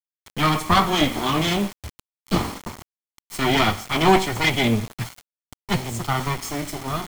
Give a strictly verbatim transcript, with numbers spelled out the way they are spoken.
You know, it's probably blogging. So yes, I know what you're thinking. Starbucks seats at what?